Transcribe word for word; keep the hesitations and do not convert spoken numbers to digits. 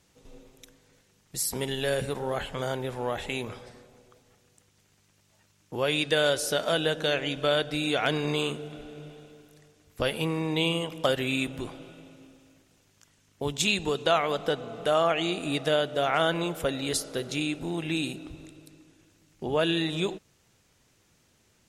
بسم الله الرحمن الرحيم وإذا سألك عبادي عني فإني قريب أجيب دعوة الداعي إذا دعاني فليستجيبوا لي وليؤمنوا